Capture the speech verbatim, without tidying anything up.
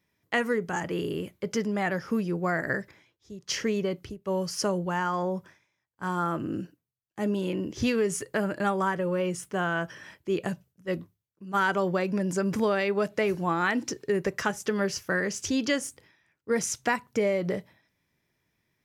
everybody, it didn't matter who you were. He treated people so well. Um, I mean, he was uh, in a lot of ways the the uh, the model Wegmans employee, what they want, uh, the customers first. He just respected